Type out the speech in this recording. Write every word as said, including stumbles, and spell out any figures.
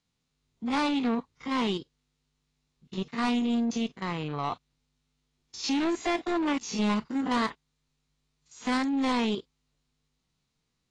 だいろっかい議会臨時会を城里町役場さんがい